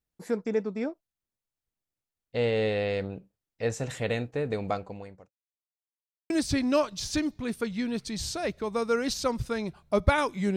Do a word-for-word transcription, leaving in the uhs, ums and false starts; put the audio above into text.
función tiene tu tío? Eh, es el gerente de un banco muy importante. Unity not simply for unity's sake, although there is something about unity